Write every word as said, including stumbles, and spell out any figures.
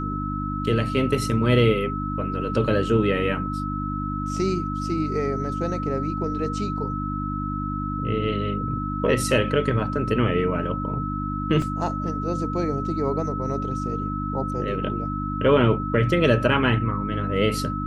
que la gente se muere cuando lo toca la lluvia, digamos. Sí, sí, eh, me suena que la vi cuando era chico. Eh, puede ser, creo que es bastante nueva igual, ojo. Ah, entonces puede que me esté equivocando con otra serie o Cerebro. película. Pero bueno, cuestión que la trama es más o menos de eso.